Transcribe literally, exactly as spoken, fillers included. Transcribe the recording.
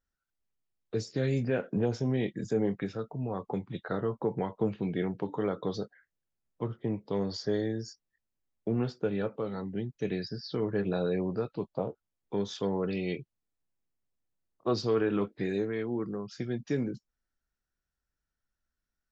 Es que ahí ya, ya se me, se me empieza como a complicar o como a confundir un poco la cosa, porque entonces uno estaría pagando intereses sobre la deuda total o sobre, o sobre lo que debe uno, ¿sí me entiendes?